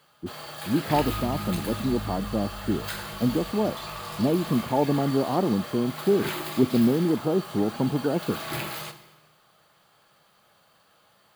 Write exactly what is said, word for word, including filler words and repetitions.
You call the shots on What's New podcast too. And guess what? Now you can call them on your auto insurance too with the Name Your Price tool from Progressive.